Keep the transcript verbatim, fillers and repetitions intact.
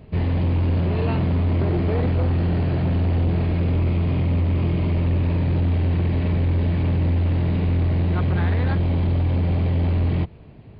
La pradera.